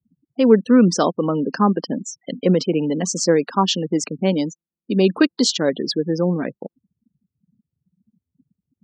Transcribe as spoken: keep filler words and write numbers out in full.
Hayward threw himself among the combatants, and, imitating the necessary caution of his companions, he made quick discharges with his own rifle.